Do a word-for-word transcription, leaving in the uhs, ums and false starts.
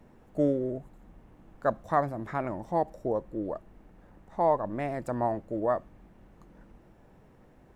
กูกับความสัมพันธ์ของครอบครัวกูอะพ่อกับแม่จะมองกูว่า